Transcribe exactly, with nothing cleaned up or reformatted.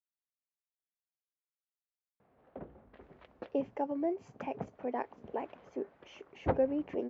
If governments tax products like su- sugary drinks,